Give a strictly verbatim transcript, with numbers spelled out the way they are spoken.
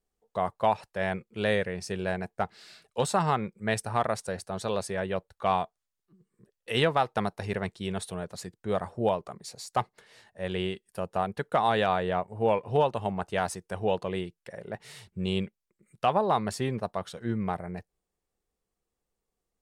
kahteen leiriin silleen, että osahan meistä harrastajista on sellaisia, jotka ei ole välttämättä hirveän kiinnostuneita siitä pyörähuoltamisesta. Eli tota, tykkää ajaa ja huol- huoltohommat jää sitten huoltoliikkeille. Niin tavallaan mä siinä tapauksessa ymmärrän, että